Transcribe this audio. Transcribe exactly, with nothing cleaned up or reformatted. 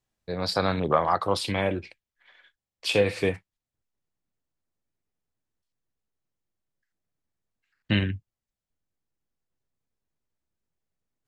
مثلا يبقى معاك راس مال. شايف ايه؟ مم.